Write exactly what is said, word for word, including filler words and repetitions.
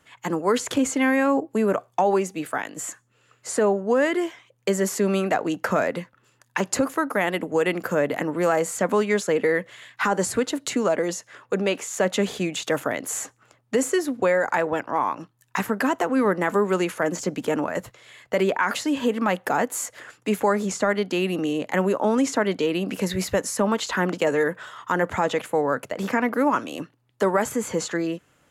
And worst case scenario, we would always be friends. So would is assuming that we could. I took for granted would and could and realized several years later how the switch of two letters would make such a huge difference. This is where I went wrong. I forgot that we were never really friends to begin with, that he actually hated my guts before he started dating me, and we only started dating because we spent so much time together on a project for work that he kind of grew on me. The rest is history.